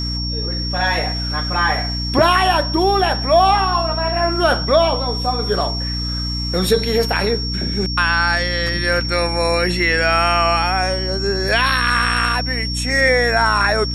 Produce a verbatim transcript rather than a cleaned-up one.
Praia, na praia. Praia do Leblon! Na praia do Leblon! Não, salve, vilão. Eu não sei porque já está rindo. Ai, eu tô bom, girão. Ai, meu Deus. Ah, mentira! Eu